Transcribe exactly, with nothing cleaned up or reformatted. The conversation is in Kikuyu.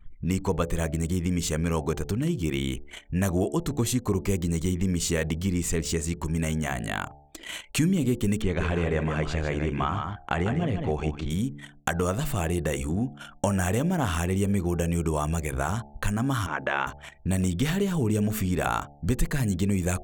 nĩ ikwambatĩra nginyagia ithimi cia mĩrongo ĩtatũ na igĩrĩ, naguo ũtukũ cikũrũke nginyagia ithimi cia digrii Celsius ikũmi na inyanya. Kiumia gĩkĩ nĩ kĩega harĩ arĩa mahaicaga irĩma, arĩa mareka ũhiki, andũ a thabarĩ ndaihu, ona arĩa maraharĩria mĩgũnda nĩ ũndũ wa magetha kana mahanda, na ningĩ harĩ ahũri a mũbira, mbĩtĩka nyingĩ no ithako